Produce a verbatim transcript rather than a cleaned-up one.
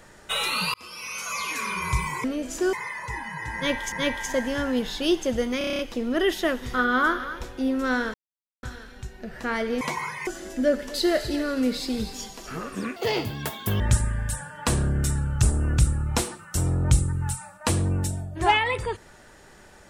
Nisu neki, neki sad ima mišiće, da neki mršav, A ima haljinu, dok Č ima mišiće. Veliko